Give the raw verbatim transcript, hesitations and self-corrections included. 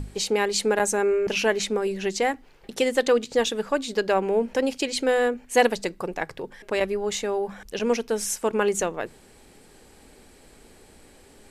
Śmialiśmy razem, drżeliśmy o ich życie. I kiedy zaczęły dzieci nasze wychodzić do domu, to nie chcieliśmy zerwać tego kontaktu. Pojawiło się, że może to sformalizować.